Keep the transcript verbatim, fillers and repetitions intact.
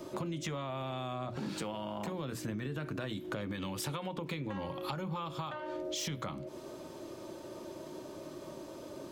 こんにちは。こんにちは。今日はですね、めでたくだいいっかいめの坂本健吾のアルファ波週間